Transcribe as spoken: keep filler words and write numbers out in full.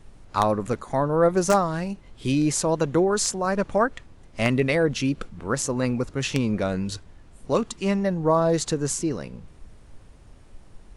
Out of the corner of his eye, he saw the doors slide apart, and an air jeep bristling with machine guns float in and rise to the ceiling.